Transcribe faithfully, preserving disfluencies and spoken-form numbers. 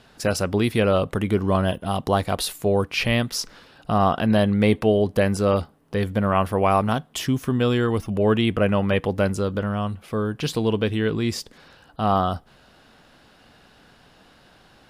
I believe he had a pretty good run at uh, Black Ops four Champs. Uh, and then Maple, Denza, they've been around for a while. I'm not too familiar with Wardy, but I know Maple, Denza have been around for just a little bit here at least. Uh,